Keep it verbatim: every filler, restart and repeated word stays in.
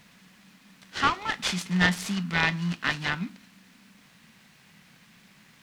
How much is Nasi Briyani Ayam?